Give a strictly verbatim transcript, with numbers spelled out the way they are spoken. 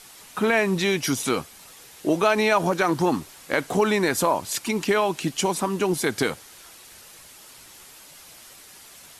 클렌즈 주스, 오가니아 화장품 에콜린에서 스킨케어 기초 삼 종 세트,